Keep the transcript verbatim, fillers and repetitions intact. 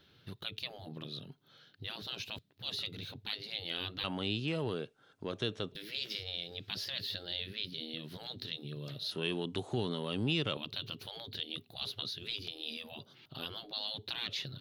Каким образом? Дело в том, что после грехопадения Адама и Евы вот это видение, непосредственное видение внутреннего своего духовного мира, вот этот внутренний космос, видение его, оно было утрачено.